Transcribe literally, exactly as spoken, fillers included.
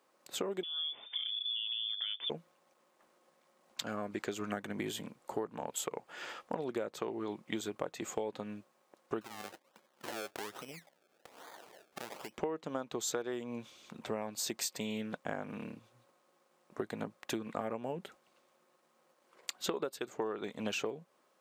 So we're going to, uh, because we're not going to be using chord mode, so mono legato we'll use it by default and bring the portamento setting at around sixteen, and we're going to tune auto mode. So that's it for the initial.